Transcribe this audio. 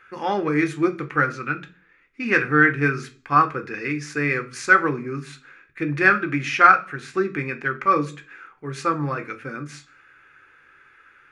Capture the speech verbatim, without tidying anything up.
always with the president. He had heard his Papa Day say of several youths condemned to be shot for sleeping at their post or some like offense.